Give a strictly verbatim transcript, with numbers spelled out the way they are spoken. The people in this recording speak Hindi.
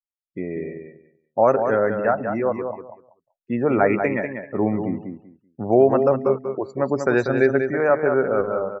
और यार ये और कि जो लाइटिंग है रूम की वो मतलब उसमें कुछ सजेशन दे सकती हो या फिर